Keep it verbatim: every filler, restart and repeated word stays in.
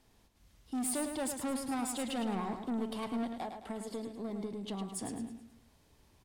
He served as Postmaster General in the cabinet of President Lyndon Johnson.